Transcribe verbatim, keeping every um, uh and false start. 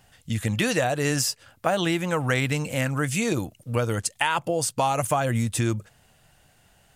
You can do that is by leaving a rating and review, whether it's Apple, Spotify, or YouTube.